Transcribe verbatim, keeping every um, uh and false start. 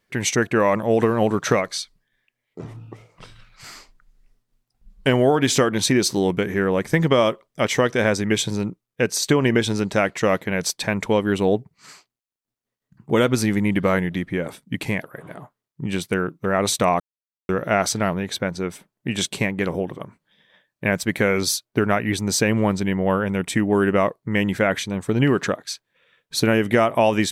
and stricter on older and older trucks. And we're already starting to see this a little bit here. Like, think about a truck that has emissions, and it's still an emissions intact truck, and it's ten, twelve years old. What happens if you need to buy a new D P F? You can't right now. You just they're they're out of stock. They're asinine expensive. You just can't get a hold of them. And it's because they're not using the same ones anymore, and they're too worried about manufacturing them for the newer trucks. So now you've got all these